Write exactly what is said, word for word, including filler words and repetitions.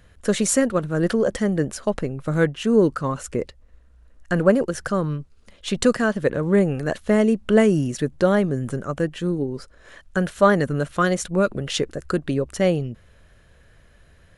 So she sent one of her little attendants hopping for her jewel casket, and when it was come, she took out of it a ring that fairly blazed with diamonds and other jewels, and finer than the finest workmanship that could be obtained.